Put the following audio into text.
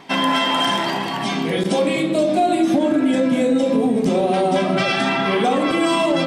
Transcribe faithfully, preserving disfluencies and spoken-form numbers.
Es bonito California, quien lo duda.